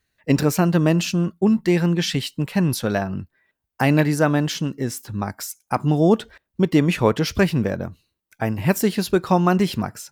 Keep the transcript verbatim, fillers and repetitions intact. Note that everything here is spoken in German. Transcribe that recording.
interessante Menschen und deren Geschichten kennenzulernen. Einer dieser Menschen ist Max Appenroth, mit dem ich heute sprechen werde. Ein herzliches Willkommen an dich, Max.